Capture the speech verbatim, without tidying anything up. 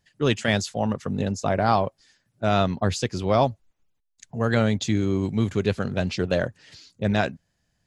really transform it from the inside out, um, are sick as well, we're going to move to a different venture there. And that